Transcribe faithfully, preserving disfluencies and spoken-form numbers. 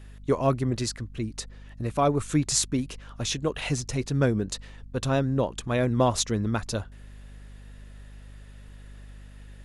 Your argument is complete, and if I were free to speak, I should not hesitate a moment, but I am not my own master in the matter.